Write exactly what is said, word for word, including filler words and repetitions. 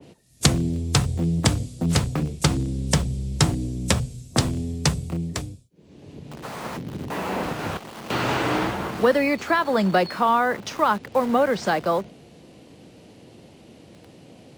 Whether you're traveling by car, truck, or motorcycle,